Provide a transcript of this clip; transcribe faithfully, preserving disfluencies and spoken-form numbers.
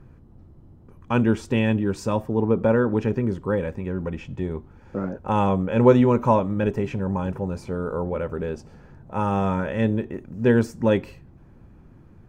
understand yourself a little bit better, which I think is great. I think everybody should do. Right. Um, and whether you want to call it meditation or mindfulness or, or whatever it is. Uh, and it, there's like,